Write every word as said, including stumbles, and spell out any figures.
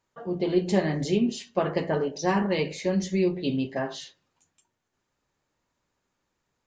Utilitzen enzims per catalitzar reaccions bioquímiques.